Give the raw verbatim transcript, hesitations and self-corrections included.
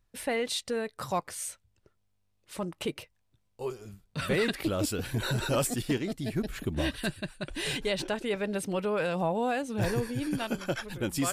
gefälschte Crocs von Kick. Oh, Weltklasse. Hast dich hier richtig hübsch gemacht. Ja, ich dachte ja, wenn das Motto äh, Horror ist und Halloween, dann, dann ziehst